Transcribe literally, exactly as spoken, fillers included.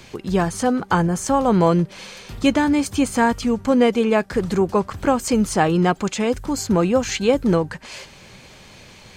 Ja sam Ana Solomon. jedanaest je sati u ponedjeljak drugog prosinca i na početku smo još jednog